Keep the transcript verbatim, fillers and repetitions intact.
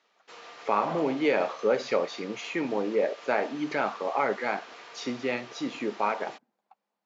伐木业和小型畜牧业在一战和二战期间继续发展。